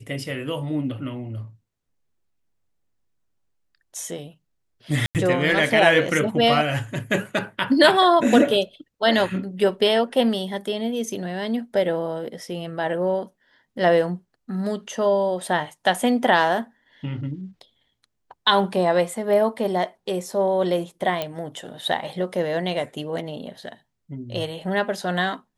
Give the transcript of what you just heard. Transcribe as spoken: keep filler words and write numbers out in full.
existencia de dos mundos, no uno. Sí. Te Yo veo no la sé, a cara de veces veo, preocupada. no, porque, bueno, yo veo que mi hija tiene diecinueve años, pero sin embargo la veo mucho, o sea, está centrada, Ujú. aunque a veces veo que la, eso le distrae mucho, o sea, es lo que veo negativo en ella, o sea, Mm. eres una persona